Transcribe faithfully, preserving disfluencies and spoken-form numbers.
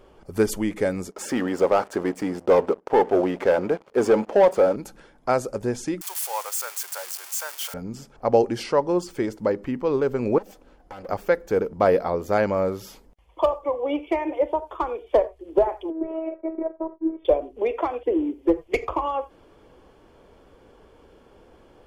This weekend's series of activities, dubbed Purple Weekend, is important as they seek to further sensitizing sessions about the struggles faced by people living with and affected by Alzheimer's. Purple Weekend is a concept that we, we conceived because